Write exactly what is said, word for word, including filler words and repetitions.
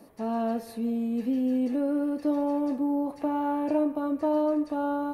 a suivi le tambour, param pam pam pam.